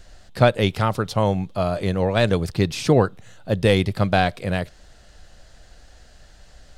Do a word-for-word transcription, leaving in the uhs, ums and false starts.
cut a conference home uh, in Orlando with kids short a day to come back and act.